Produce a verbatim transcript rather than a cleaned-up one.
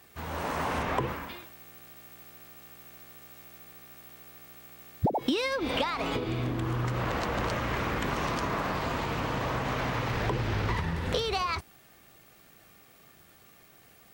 You got it. Eat ass.